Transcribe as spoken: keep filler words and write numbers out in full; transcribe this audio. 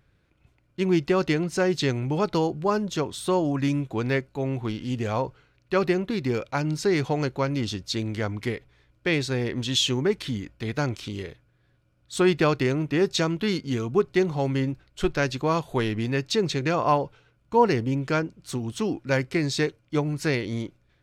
因为朝廷财政无法度满足所有人群的公费医疗，朝廷对着安置房的管理是真严格，百姓毋是想要去地当去的。所以朝廷伫针对药物等方面出台一寡惠民的政策了后，鼓励民间自主来建设养济院。